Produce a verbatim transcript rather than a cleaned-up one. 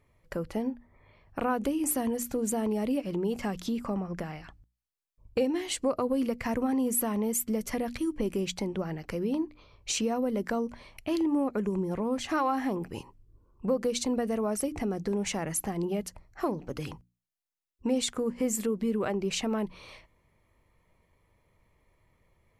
کەوتن ڕادەی زانست و زانیاری علمی تاکی کۆمەڵگایە. ئێمەش بۆ ئەوەی لە کاروانی زانست لە تەرەقی و پێگەیشتن دوانەکەوین، شیاوە لەگەڵ علم و علومی ڕۆژ هاواهەنگ بین، بۆ گەیشتن بە دەواازەی تەمەدن و شارستانیەت هەوڵ بدەین. مێشک و هزر و بیر و ئەندێشەمان